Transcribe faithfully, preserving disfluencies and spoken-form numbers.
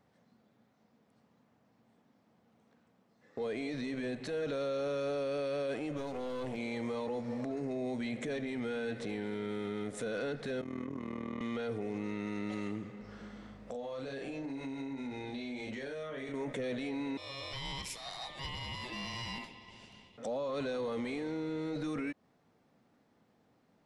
وإذ ابتلى إبراهيم ربه بكلمات فأتمهن قال إني جاعلك للناس قال ومن ذريتي